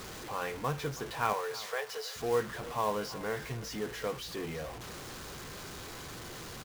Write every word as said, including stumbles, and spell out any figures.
Occupying much of the tower is Francis Ford Coppola's American Zoetrope studio.